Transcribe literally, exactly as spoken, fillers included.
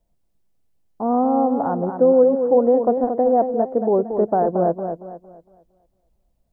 আম, আমি তো ওই ফোনের কথাটাই আপনাকে বলতে পারবো এখন।